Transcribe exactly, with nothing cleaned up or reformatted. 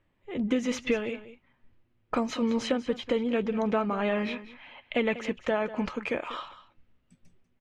Désespérée, quand son ancien petit ami la demanda en mariage, elle accepta à contre-cœur.